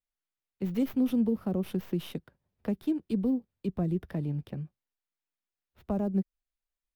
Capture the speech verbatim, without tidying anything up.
Здесь нужен был хороший сыщик, каким и был Ипполит Калинкин. В парадных